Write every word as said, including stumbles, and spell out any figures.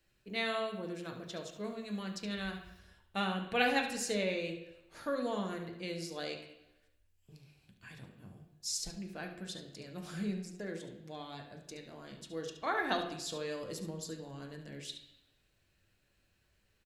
now, where there's not much else growing in Montana. Um, but I have to say, her lawn is like, I don't know, seventy-five percent dandelions. There's a lot of dandelions. Whereas our healthy soil is mostly lawn, and there's